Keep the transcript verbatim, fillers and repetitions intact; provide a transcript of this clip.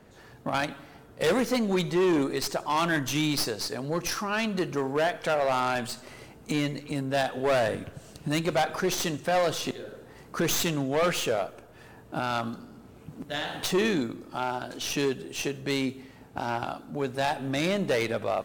right? Everything we do is to honor Jesus, and we're trying to direct our lives in, in that way. Think about Christian fellowship, Christian worship. Um, that too uh, should should be uh, with that mandate of,